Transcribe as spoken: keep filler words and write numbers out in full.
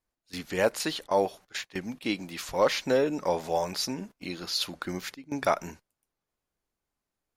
Sie wehrt sich auch bestimmt gegen die vorschnellen Avancen ihres zukünftigen Gatten.